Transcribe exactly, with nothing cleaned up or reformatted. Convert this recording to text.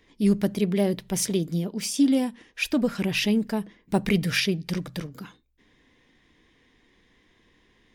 и употребляют последние усилия, чтобы хорошенько попридушить друг друга.